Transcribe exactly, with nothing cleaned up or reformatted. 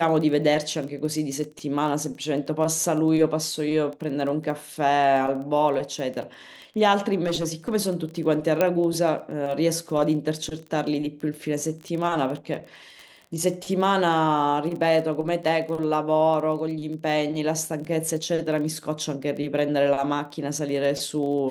di vederci anche così di settimana, semplicemente passa lui o passo io a prendere un caffè al volo, eccetera. Gli altri invece, siccome sono tutti quanti a Ragusa, eh, riesco ad intercettarli di più il fine settimana perché di settimana, ripeto, come te, col lavoro, con gli impegni, la stanchezza, eccetera, mi scoccio anche a riprendere la macchina, salire su